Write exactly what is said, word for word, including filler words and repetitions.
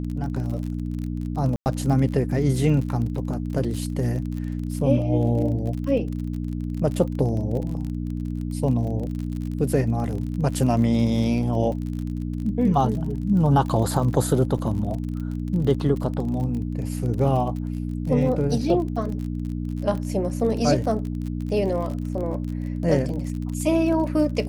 なんかあの街並みというか異人館とかあったりして、その、えー、はい。まあ、ちょっとその風情のある街並みを、うんうんまあ、の中を散歩するとかもできるかと思うんですが、そえーと、の偉人館、あ、すいません、その偉はい、人館っていうのは、その、なんていえうんですか、西洋風って